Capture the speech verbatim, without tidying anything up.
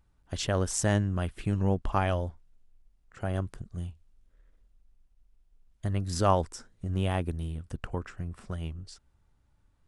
I shall ascend my funeral pile triumphantly and exult in the agony of the torturing flames.